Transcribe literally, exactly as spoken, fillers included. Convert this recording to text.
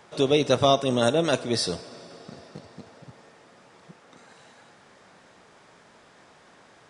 بيت فاطمة لم أكبسه.